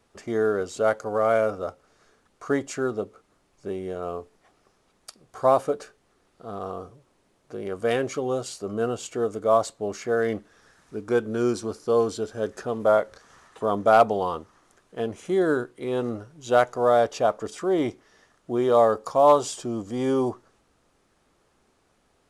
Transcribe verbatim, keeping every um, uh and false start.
Here is Zechariah, the preacher, the, the uh, prophet, uh, the evangelist, the minister of the gospel, sharing the good news with those that had come back from Babylon. And here in Zechariah chapter three, we are caused to view